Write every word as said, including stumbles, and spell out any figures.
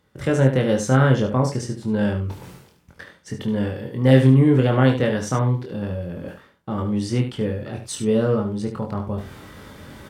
très intéressant et je pense que c'est une, c'est une, une avenue vraiment intéressante euh, en musique actuelle, en musique contemporaine.